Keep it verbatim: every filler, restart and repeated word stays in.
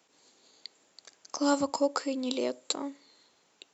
клава кока и нелетто